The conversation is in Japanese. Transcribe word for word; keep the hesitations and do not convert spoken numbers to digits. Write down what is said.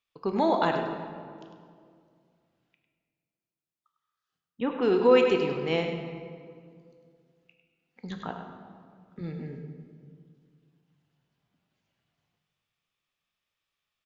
もある。よく動いてるよね。なんか、うんうん。